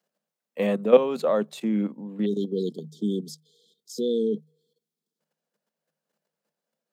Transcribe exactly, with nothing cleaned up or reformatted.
And those are two really, really good teams. So